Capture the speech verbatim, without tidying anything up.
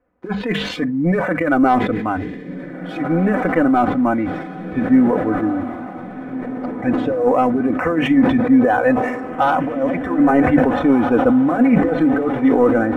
This is significant amounts of money, significant amounts of money to do what we're doing. And so I would encourage you to do that. And uh, what I like to remind people too is that the money doesn't go to the organization.